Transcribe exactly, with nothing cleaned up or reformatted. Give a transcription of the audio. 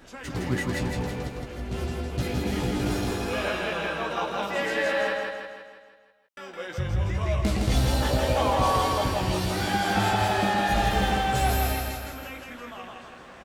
是不会输钱的。